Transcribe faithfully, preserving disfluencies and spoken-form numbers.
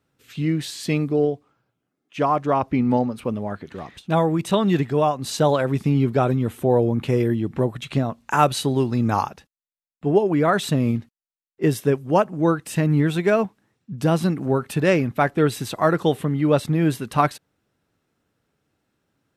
few single jaw-dropping moments when the market drops. Now, are we telling you to go out and sell everything you've got in your four oh one k or your brokerage account? Absolutely not. But what we are saying is that what worked ten years ago doesn't work today. In fact, there was this article from U S News that talks